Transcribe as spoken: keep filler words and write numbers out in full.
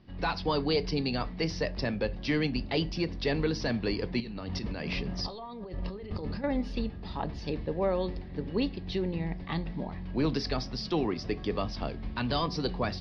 That's why we're teaming up this September during the eightieth General Assembly of the United Nations. Along with Political Currency, Pod Save the World, The Week Junior, and more. We'll discuss the stories that give us hope and answer the question